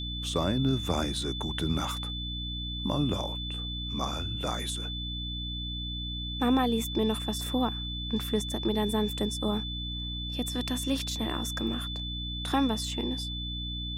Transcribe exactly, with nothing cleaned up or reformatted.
Seine weise gute Nacht. Mal laut, mal leise. Mama liest mir noch was vor und flüstert mir dann sanft ins Ohr. Jetzt wird das Licht schnell ausgemacht. Träum was Schönes.